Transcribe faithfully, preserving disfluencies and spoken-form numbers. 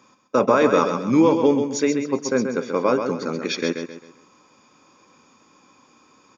Dabei waren nur rund zehn Prozent der Verwaltungsangestellten.